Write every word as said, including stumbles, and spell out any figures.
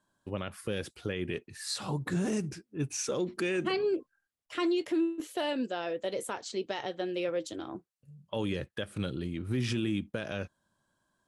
when I first played it. It's so good. It's so good. Can, can you confirm, though, that it's actually better than the original? Oh, yeah, definitely. Visually better.